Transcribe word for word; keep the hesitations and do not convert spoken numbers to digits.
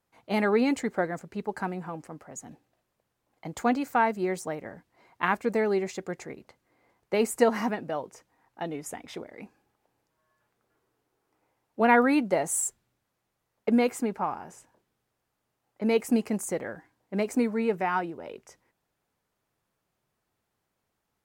and a reentry program for people coming home from prison. And twenty-five years later, after their leadership retreat, they still haven't built a new sanctuary. When I read this, it makes me pause. It makes me consider. It makes me reevaluate